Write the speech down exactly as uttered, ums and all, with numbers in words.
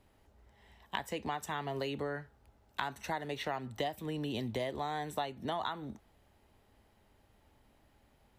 I take my time in labor. I try to make sure I'm definitely meeting deadlines. Like, no, I'm